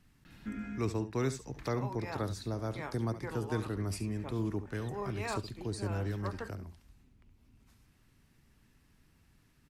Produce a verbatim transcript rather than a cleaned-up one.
Los autores optaron por trasladar temáticas del Renacimiento europeo al exótico escenario americano.